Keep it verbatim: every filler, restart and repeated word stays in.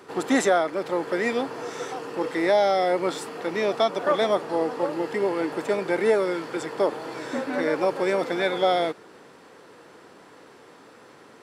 Justicia nuestro pedido, porque ya hemos tenido tantos problemas por, por motivo en cuestión de riego del, del sector, que no podíamos tenerla.